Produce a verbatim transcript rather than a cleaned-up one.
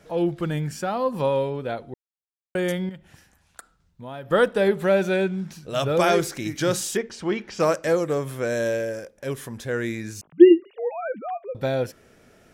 opening salvo that we're doing my birthday present. Lebowski, just six weeks out of uh, out from Terry's. Lebowski.